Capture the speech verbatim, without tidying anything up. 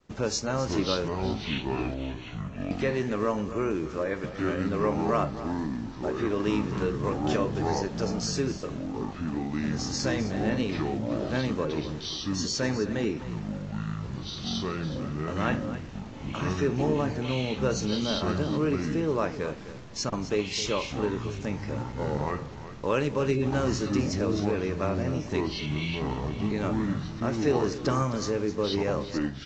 Personality, Personality like, you get in the wrong groove, like every, you know, in the wrong rut. Like people leave the job because it doesn't suit them. And it's the same in any with anybody. It's the same with me. And I, I feel more like a normal person in that. I don't really feel like a some big shot political thinker or or anybody who knows the details really about anything. You know, I feel as dumb as everybody else.